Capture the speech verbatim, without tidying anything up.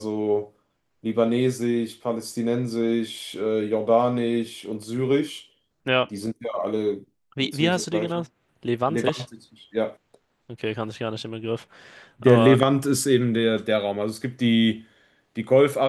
so libanesisch, palästinensisch, äh, jordanisch und syrisch. Ja. Die sind ja alle Wie, wie ziemlich hast das du die Gleiche. genannt? Levantisch? Levantisch, ja. Okay, kann ich gar nicht im Begriff. Der Aber Levant ist eben der, der Raum. Also es gibt die, die Golf